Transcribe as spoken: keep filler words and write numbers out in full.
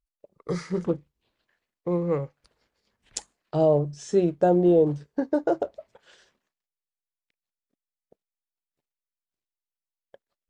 Ujú. Oh, sí, también.